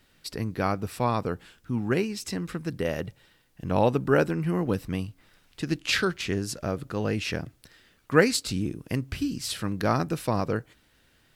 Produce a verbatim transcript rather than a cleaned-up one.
and God the Father, who raised him from the dead, and all the brethren who are with me, to the churches of Galatia. Grace to you and peace from God the Father